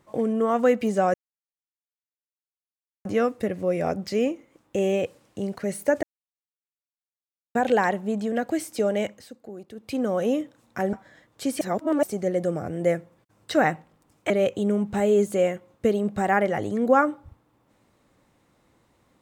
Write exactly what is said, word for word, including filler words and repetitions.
un nuovo episodio per voi oggi e in questa parlarvi di una questione su cui tutti noi ci siamo posti delle domande, cioè essere in un paese per imparare la lingua?